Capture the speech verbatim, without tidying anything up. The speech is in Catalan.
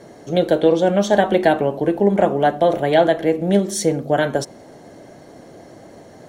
dos mil catorze no serà aplicable el currículum regulat pel Reial Decret mil cent quaranta-set